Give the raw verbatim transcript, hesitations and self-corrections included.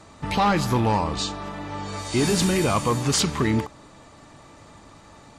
applies the laws. It is made up of the Supreme Court.